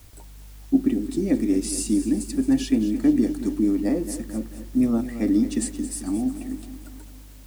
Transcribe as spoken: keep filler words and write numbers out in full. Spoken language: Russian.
Упреки и агрессивность в отношении к объекту появляются как меланхолические самоупреки.